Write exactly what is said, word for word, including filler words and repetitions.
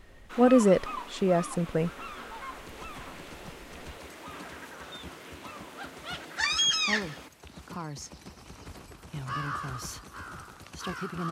"What is it?" she asked simply. Ellie, cars. Yeah, we're getting close. Start keeping an